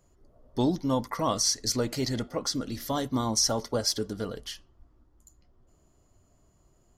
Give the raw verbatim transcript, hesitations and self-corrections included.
Bald Knob Cross is located approximately five miles southwest of the village.